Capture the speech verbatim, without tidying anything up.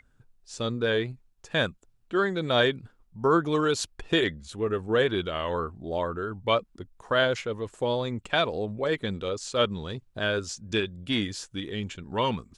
Sunday, tenth. During the night, burglarious pigs would have raided our larder, but the crash of a falling kettle wakened us suddenly, as did geese the ancient Romans.